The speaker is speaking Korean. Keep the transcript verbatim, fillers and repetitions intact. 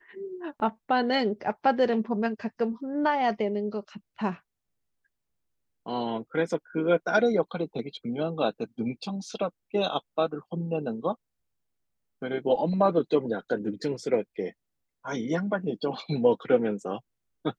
아빠는, 아빠들은 보면 가끔 혼나야 되는 것 같아. 어, 그래서 그 딸의 역할이 되게 중요한 것 같아. 능청스럽게 아빠를 혼내는 거? 그리고 엄마도 좀 약간 능청스럽게, 아, 이 양반이 좀 뭐 그러면서.